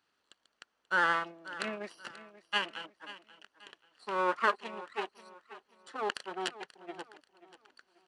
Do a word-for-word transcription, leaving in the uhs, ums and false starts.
um, use. So how can you create tools for those different users?